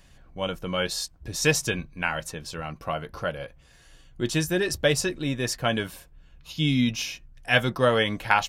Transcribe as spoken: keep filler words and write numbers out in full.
one of the most persistent narratives around private credit, which is that it's basically this kind of huge, ever-growing cash